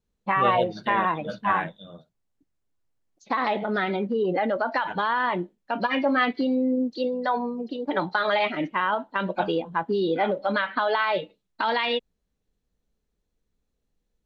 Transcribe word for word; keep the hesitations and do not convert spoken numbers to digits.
ใช่เพื่อให้มันได้ใช่รับร่างใช่กายเออใช่ประมาณนั้นพี่แล้วหนูก็กลัครับบบ้านกลับบ้านก็มากินกินนมกินขนมปังอะไรอาหารเช้าตามปกติอะครับค่ะพี่แล้วหนูก็มาเข้าไร่เข้าไร่